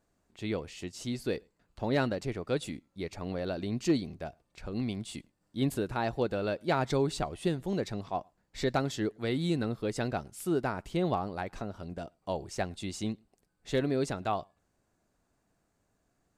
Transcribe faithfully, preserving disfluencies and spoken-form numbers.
只有十七岁。同样的，这首歌曲也成为了林志颖的成名曲，因此他还获得了亚洲小旋风的称号，是当时唯一能和香港四大天王来抗衡的偶像巨星。谁都没有想到，